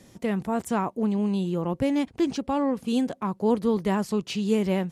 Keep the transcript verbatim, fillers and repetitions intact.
în fața Uniunii Europene, principalul fiind acordul de asociere.